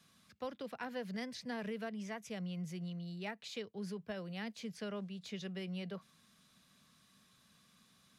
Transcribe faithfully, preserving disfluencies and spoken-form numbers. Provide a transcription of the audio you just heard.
Sportów, a wewnętrzna rywalizacja między nimi. Jak się uzupełniać? Co robić, żeby nie dochodzić